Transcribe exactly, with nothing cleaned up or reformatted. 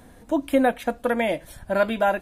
पुष्य नक्षत्र में रविवार